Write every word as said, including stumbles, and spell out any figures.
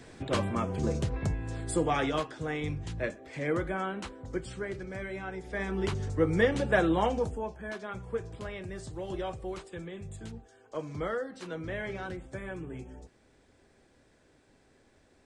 off my plate. So while y'all claim that Paragon betrayed the Mariani family, remember that long before Paragon quit playing this role y'all forced him into, a merge in the Mariani family